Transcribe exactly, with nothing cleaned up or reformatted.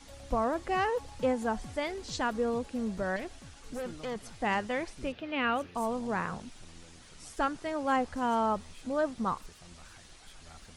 Paraquet is a thin, shabby-looking bird with its feathers sticking out all around, something like a live moth.